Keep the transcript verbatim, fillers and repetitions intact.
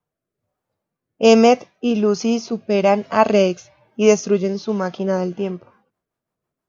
Emmett y Lucy superan a Rex y destruyen su máquina del tiempo.